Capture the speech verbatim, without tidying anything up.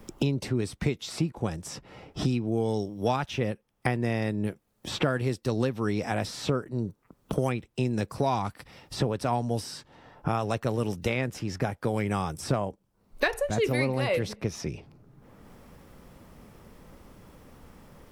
into his pitch sequence, he will watch it and then start his delivery at a certain point in the clock. So it's almost uh, like a little dance he's got going on. So that's actually that's a very little good. Intricacy.